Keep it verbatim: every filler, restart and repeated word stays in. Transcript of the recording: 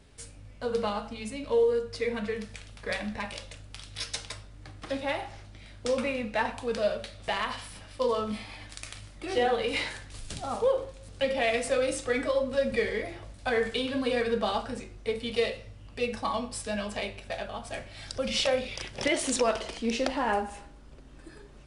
of the bath using all the two hundred gram packet. Okay, we'll be back with a bath full of goo. Jelly. Oh. Okay, so we sprinkled the goo over, evenly over the bath, because if you get big clumps then it'll take forever, so we'll just show you. This is what you should have.